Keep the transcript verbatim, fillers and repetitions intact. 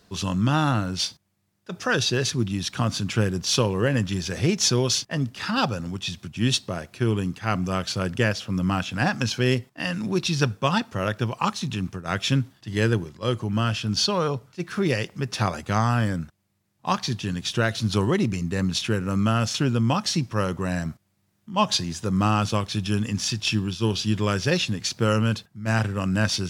on Mars. The process would use concentrated solar energy as a heat source and carbon, which is produced by cooling carbon dioxide gas from the Martian atmosphere and which is a byproduct of oxygen production, together with local Martian soil, to create metallic iron. Oxygen extraction has already been demonstrated on Mars through the MOXIE program. MOXIE is the Mars Oxygen In Situ Resource Utilization Experiment mounted on NASA's